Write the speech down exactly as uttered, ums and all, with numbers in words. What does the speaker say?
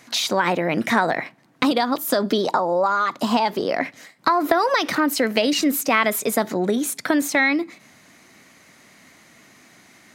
much lighter in color. I'd also be a lot heavier. Although my conservation status is of least concern,